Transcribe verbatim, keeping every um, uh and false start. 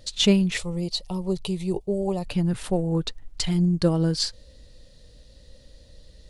exchange for it, I will give you all I can afford, ten dollars.